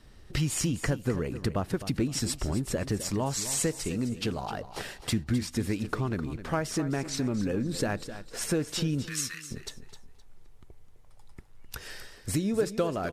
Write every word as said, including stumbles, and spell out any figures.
P C cut the rate by fifty basis points at its last sitting in July to boost the economy, pricing maximum loans at thirteen percent. The U S dollar